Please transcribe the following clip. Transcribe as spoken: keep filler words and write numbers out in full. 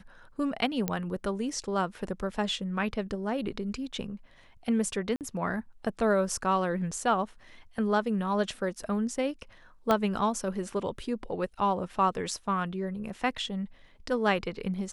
whom anyone with the least love for the profession might have delighted in teaching, and Mister Dinsmore, a thorough scholar himself, and loving knowledge for its own sake, loving also his little pupil with all a father's fond yearning affection, delighted in his